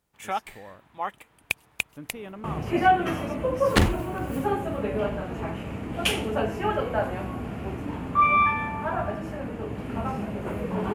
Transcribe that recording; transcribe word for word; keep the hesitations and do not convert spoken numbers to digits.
Truck. Mark. Den tionde mars.